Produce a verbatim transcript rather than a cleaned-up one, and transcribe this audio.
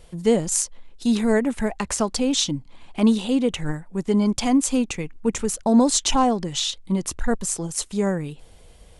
this, he heard of her exaltation, and he hated her with an intense hatred which was almost childish in its purposeless fury.